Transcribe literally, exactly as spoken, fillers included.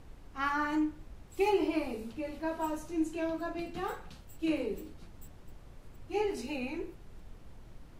and kill him. Kill का past tense क्या होगा बेटा? Killed. Killed him